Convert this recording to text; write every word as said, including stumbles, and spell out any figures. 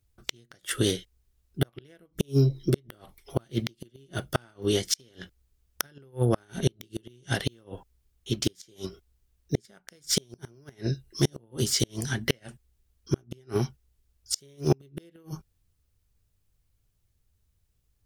tye ka cwer dok lyero piny bene dok wa i digiri apar wiye acel ka luwo wa i digiri aryo i dye ceng. Nicake ceng angwen me o i ceng adek mabino, ceng obedo